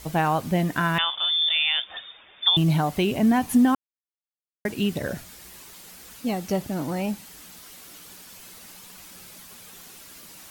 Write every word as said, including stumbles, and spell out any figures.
out, then I eat healthy, and that's not hard either. Yeah, definitely.